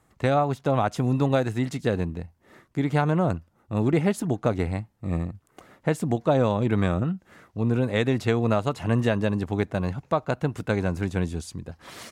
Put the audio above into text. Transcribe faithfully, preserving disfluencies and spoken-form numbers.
대화하고 싶다면 아침 운동 가야 돼서 일찍 자야 된대. 이렇게 하면은 우리 헬스 못 가게 해. 예. 헬스 못 가요. 이러면 오늘은 애들 재우고 나서 자는지 안 자는지 보겠다는 협박 같은 부탁의 잔소리 전해주셨습니다.